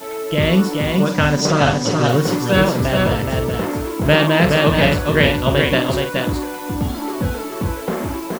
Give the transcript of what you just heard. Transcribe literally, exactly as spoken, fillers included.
Gangs? Gangs? What kind of style? Like realistic style? Mad Max. Mad Max? Okay, okay, I'll make that, I'll make that.